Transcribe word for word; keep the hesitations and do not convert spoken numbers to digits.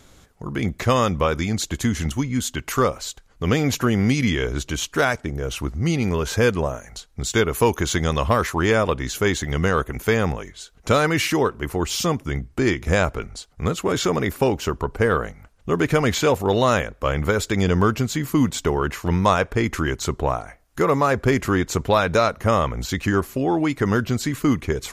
We're being conned by the institutions we used to trust. The mainstream media is distracting us with meaningless headlines instead of focusing on the harsh realities facing American families. Time is short before something big happens, and that's why so many folks are preparing. They're becoming self-reliant by investing in emergency food storage from My Patriot Supply. Go to my patriot supply dot com and secure four-week emergency food kits